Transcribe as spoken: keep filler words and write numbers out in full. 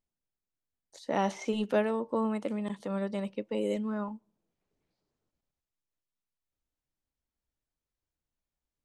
O sea, sí, pero como me terminaste, me lo tienes que pedir de nuevo.